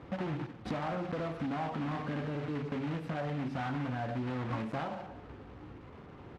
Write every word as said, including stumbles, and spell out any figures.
चारों तरफ knock knock कर करके इतने सारे निशान बना दिए हो भाई साहब।